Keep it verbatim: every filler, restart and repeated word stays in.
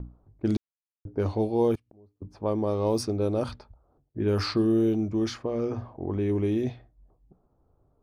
gelegt. Der Horror, ich musste zweimal raus in der Nacht. Wieder schön Durchfall, ole ole.